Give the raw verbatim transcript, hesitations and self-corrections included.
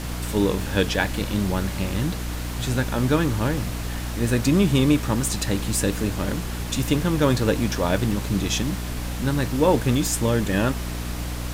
full of her jacket in one hand. She's like, I'm going home. And he's like, didn't you hear me promise to take you safely home? Do you think I'm going to let you drive in your condition? And I'm like, whoa, can you slow down?